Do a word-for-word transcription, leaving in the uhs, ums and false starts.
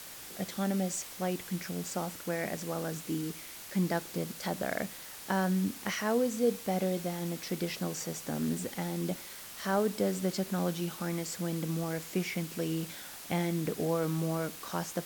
autonomous flight control software as well as the conductive tether. Um, how is it better than traditional systems, and how does the technology harness wind more efficiently and or more cost